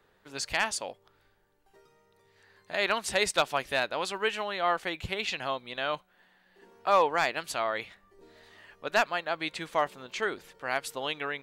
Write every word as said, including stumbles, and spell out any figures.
this castle. Hey, don't say stuff like that. That was originally our vacation home, you know. Oh, right, I'm sorry. But that might not be too far from the truth. Perhaps the lingering